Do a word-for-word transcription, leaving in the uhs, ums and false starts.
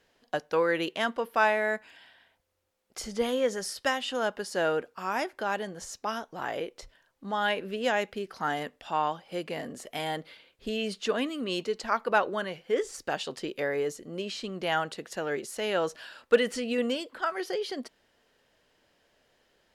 Authority Amplifier. Today is a special episode. I've got in the spotlight my V I P client, Paul Higgins, and he's joining me to talk about one of his specialty areas, niching down to accelerate sales, but it's a unique conversation.